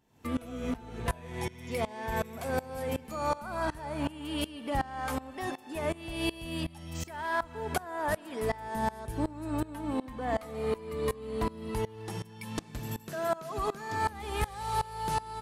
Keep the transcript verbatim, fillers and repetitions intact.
Chàng ơi có hay đàn đứt dây, sao bay lạc bầy.